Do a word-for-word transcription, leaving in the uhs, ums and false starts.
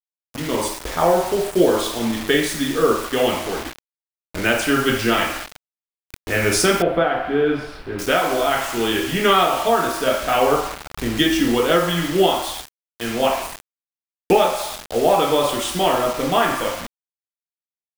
the most powerful force on the face of the earth going for you. And that's your vagina. And the simple fact is, is that will actually, if you know how to harness that power, can get you whatever you want in life. But a lot of us are smart enough to mind fuck you.